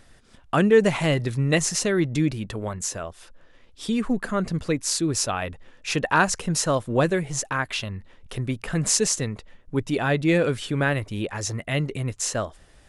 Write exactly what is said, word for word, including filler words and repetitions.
Under the head of necessary duty to oneself, he who contemplates suicide should ask himself whether his action can be consistent with the idea of humanity as an end in itself.